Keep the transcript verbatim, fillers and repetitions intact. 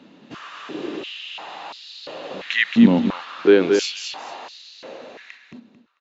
Гипно Дэнс.